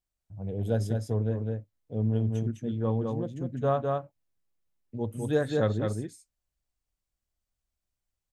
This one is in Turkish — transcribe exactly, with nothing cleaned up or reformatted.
Hani özel sektörde ömrümü çürütme gibi amacım yok. Çünkü daha otuzlu yaşlardayız.